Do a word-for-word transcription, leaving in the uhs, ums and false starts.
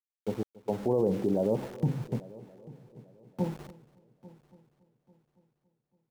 con puro ventilador.